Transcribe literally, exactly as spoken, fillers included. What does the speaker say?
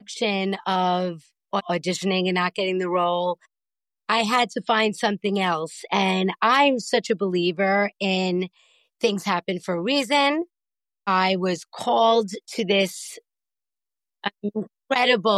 of auditioning and not getting the role, I had to find something else. And I'm such a believer in things happen for a reason. I was called to this incredible